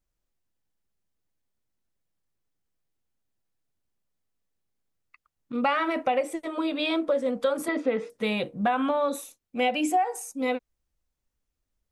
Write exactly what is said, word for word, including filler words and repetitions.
Va, me parece muy bien, pues entonces, este, vamos, ¿me avisas? ¿Me